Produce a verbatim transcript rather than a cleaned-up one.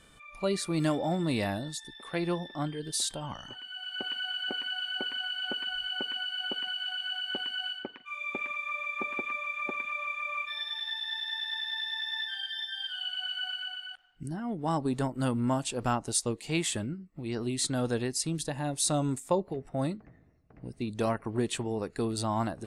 place we know only as the Cradle Under the Star. Now, while we don't know much about this location, we at least know that it seems to have some focal point with the dark ritual that goes on at the